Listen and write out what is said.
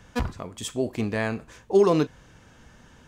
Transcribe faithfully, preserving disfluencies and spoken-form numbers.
So we're just walking down, all on the